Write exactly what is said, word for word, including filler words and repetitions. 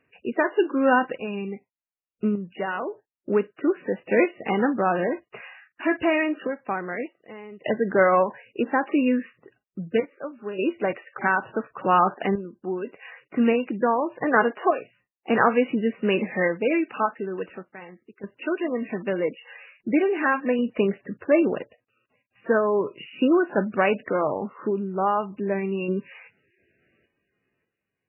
Isasu grew up in Mjau with two sisters and a brother. Her parents were farmers, and as a girl, Isasu used bits of waste like scraps of cloth and wood to make dolls and other toys. And obviously this made her very popular with her friends because children in her village didn't have many things to play with. So she was a bright girl who loved learning